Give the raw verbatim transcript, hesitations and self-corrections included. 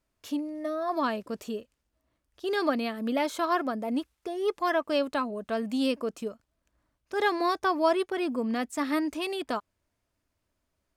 खिन्न भएको थिएँ किनभने हामीलाई सहरभन्दा निकै परको एउटा होटल दिइएको थियो तर म त वरिपरि घुम्न चाहन्थेँ नि त।